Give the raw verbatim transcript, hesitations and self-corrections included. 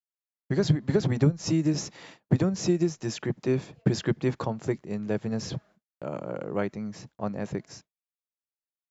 Because we, because we don't see this we don't see this descriptive prescriptive conflict in Levinas' uh, writings on ethics.